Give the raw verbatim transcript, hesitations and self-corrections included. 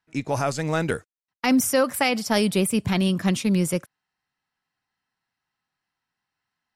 Equal housing lender. I'm so excited to tell you JCPenney and country music